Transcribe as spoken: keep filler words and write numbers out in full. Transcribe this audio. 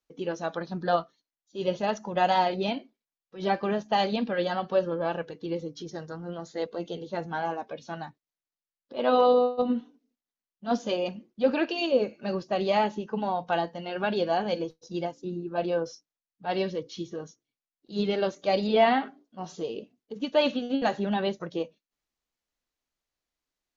repetir. O sea, por ejemplo, si deseas curar a alguien, pues ya curaste a alguien, pero ya no puedes volver a repetir ese hechizo. Entonces, no sé, puede que elijas mal a la persona. Pero, no sé, yo creo que me gustaría así como para tener variedad, elegir así varios, varios hechizos. Y de los que haría, no sé, es que está difícil así una vez porque